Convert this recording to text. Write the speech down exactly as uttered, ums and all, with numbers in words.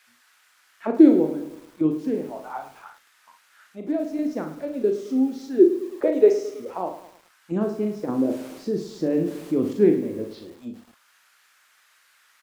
他对我们有最好的安排。你不要先想跟你的舒适、跟你的喜好，你要先想的是神有最美的旨意。